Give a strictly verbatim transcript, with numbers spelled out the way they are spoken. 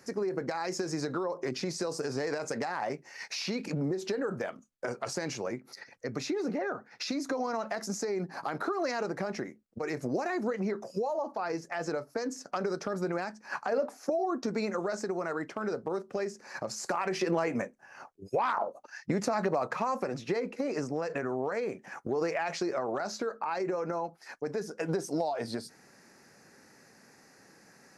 Basically, if a guy says he's a girl and she still says, hey, that's a guy, she misgendered them, uh, essentially. But she doesn't care. She's going on X and saying, I'm currently out of the country, but if what I've written here qualifies as an offense under the terms of the new act, I look forward to being arrested when I return to the birthplace of Scottish Enlightenment. Wow. You talk about confidence. J K is letting it rain. Will they actually arrest her? I don't know. But this, this law is just...